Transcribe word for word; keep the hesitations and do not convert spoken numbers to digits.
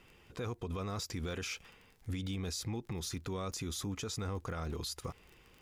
po dvanásteho verš vidíme smutnú situáciu súčasného kráľovstva.